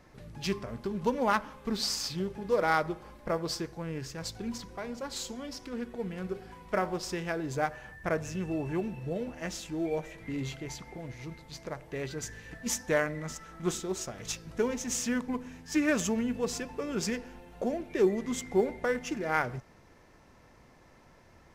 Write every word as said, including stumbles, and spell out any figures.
digital. Então vamos lá para o Círculo Dourado para você conhecer as principais ações que eu recomendo para você realizar para desenvolver um bom S E O off-page, que é esse conjunto de estratégias externas do seu site. Então esse círculo se resume em você produzir conteúdos compartilháveis.